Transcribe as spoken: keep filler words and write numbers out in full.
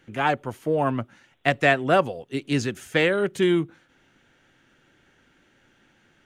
a guy perform at that level. Is it fair to